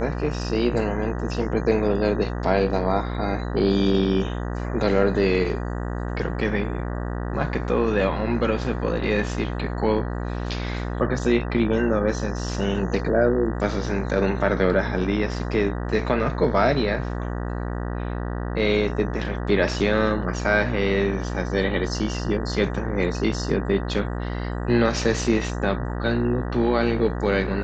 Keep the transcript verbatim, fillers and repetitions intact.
verdad es que sí, normalmente siempre tengo dolor de espalda baja y dolor de, creo que de, más que todo de hombro se podría decir que codo, porque estoy escribiendo a veces en teclado y paso sentado un par de horas al día, así que desconozco varias, eh, desde respiración, masajes, hacer ejercicio, ciertos ejercicios. De hecho, no sé si estás buscando tú algo por alguna